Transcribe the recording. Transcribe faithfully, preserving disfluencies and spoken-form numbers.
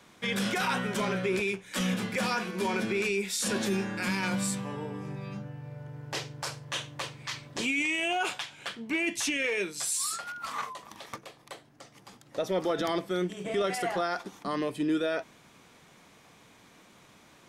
God would wanna be, God would wanna be such an asshole. Yeah, bitches. That's my boy Jonathan. Yeah. He likes to clap. I don't know if you knew that.